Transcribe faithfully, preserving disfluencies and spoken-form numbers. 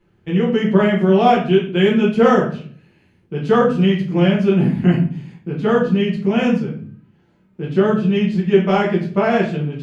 And you'll be praying for Elijah in the church. The church needs cleansing. The church needs cleansing. The church needs to get back its passion. The